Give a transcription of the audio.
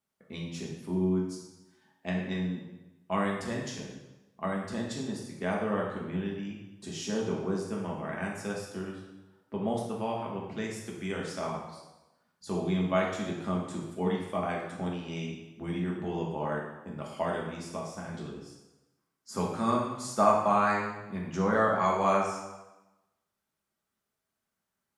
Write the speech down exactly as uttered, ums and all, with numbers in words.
ancient foods, and in our intention. Our intention is to gather our community, to share the wisdom of our ancestors, but most of all, have a place to be ourselves. So we invite you to come to forty-five twenty-eight Whittier Boulevard in the heart of East Los Angeles. So come, stop by, enjoy our awas,